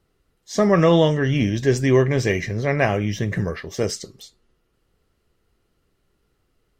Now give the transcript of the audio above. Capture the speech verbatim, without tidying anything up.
Some are no longer used as the organizations are now using commercial systems.